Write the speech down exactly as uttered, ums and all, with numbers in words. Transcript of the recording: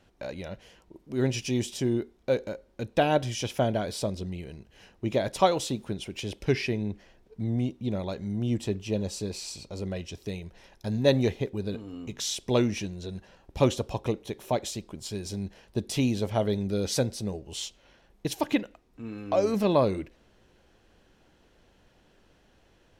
Uh, you know, we're introduced to a, a, a dad who's just found out his son's a mutant. We get a title sequence which is pushing, mu- you know, like mutagenesis as a major theme, and then you're hit with mm. explosions and post-apocalyptic fight sequences and the tease of having the Sentinels. It's fucking mm. overload.